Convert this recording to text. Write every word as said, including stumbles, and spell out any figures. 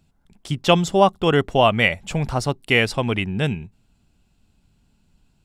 기점 소확도를 포함해 총 다섯 개의 섬을 잇는